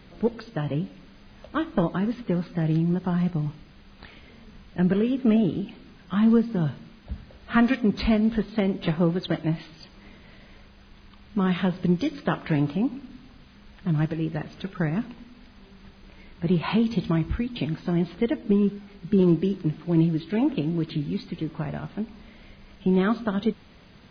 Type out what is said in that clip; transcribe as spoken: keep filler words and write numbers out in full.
book study, I thought I was still studying the Bible. And believe me, I was a one hundred ten percent Jehovah's Witness. My husband did stop drinking, and I believe that's to prayer. But he hated my preaching, so instead of me being beaten when he was drinking, which he used to do quite often, he now started